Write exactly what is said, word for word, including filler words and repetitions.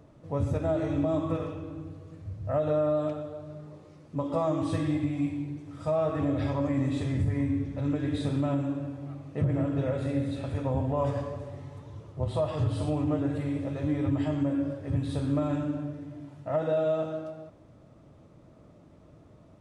والثناء الماطر على مقام سيدي خادم الحرمين الشريفين الملك سلمان ابن عبد العزيز حفظه الله، وصاحب السمو الملكي الأمير محمد بن سلمان على